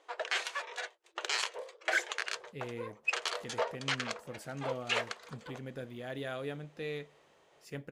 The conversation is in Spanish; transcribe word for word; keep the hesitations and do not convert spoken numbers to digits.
eh, que te estén forzando a cumplir metas diarias. Obviamente siempre